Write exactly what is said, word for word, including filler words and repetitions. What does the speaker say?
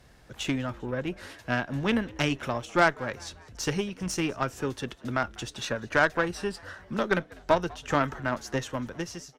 a tune-up already, uh, and win an A-class drag race. So here you can see I've filtered the map just to show the drag races. I'm not going to bother to try and pronounce this one, but this is